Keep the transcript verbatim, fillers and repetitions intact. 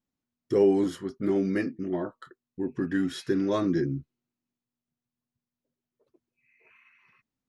Those with no mint mark were produced in London.